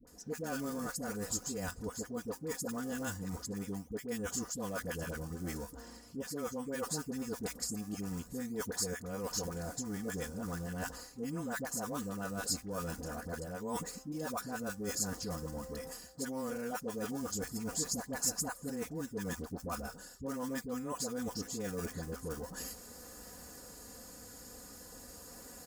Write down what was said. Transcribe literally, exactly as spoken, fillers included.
¿Qué tal? Muy buenas tardes, Lucía. Pues te cuento que esta mañana hemos tenido un pequeño susto en la carrera donde vivo. Y es que los bomberos han tenido que extinguir un incendio que se declaró sobre las nueve y media de la mañana en una casa abandonada situada entre la calle Aragón y la bajada de San Joan de Monte. Según el relato de algunos vecinos, esta casa está frecuentemente ocupada. Por el momento no sabemos si es el origen del fuego.